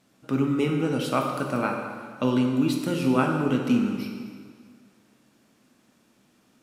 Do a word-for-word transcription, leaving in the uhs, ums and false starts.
per un membre de Softcatalà, el lingüista Joan Moratinos.